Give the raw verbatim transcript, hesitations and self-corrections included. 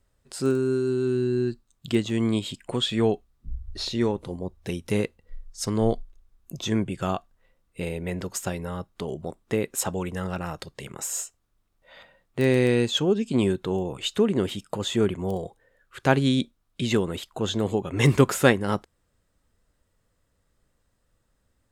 つ下旬に引っ越しをしようと思っていて、その準備が、えー、めんどくさいなと思ってサボりながら撮っています。で、正直に言うと、一人の引っ越しよりも二人以上の引っ越しの方がめんどくさいな。